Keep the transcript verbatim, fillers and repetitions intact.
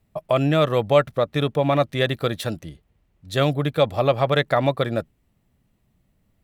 ଅନ୍ୟ ରୋବଟ୍ ପ୍ରତିରୂପମାନ ତିଆରି କରିଛନ୍ତି, ଯେଉଁଗୁଡ଼ିକ ଭଲ ଭାବରେ କାମ କରିନ